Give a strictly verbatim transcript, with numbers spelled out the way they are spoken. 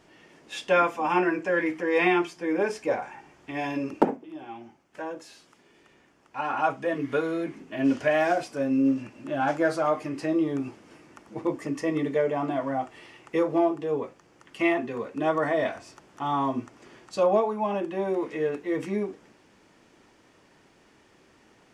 stuff one hundred thirty-three amps through this guy. And, you know, that's, I, I've been booed in the past, and you know, I guess I'll continue, we'll continue to go down that route. It won't do it. Can't do it. Never has. Um, so what we want to do is, if you